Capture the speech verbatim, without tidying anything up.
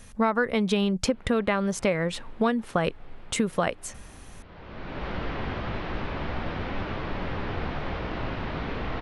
Robert and Jane tiptoed down the stairs, one flight, two flights.